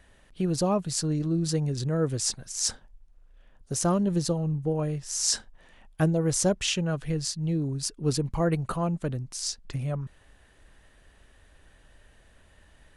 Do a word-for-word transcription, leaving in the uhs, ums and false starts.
He was obviously losing his nervousness. The sound of his own voice and the reception of his news was imparting confidence to him.